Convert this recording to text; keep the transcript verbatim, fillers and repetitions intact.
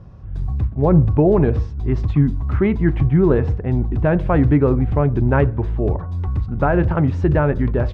One bonus is to create your to-do list and identify your big ugly frog the night before. So by the time you sit down at your desk,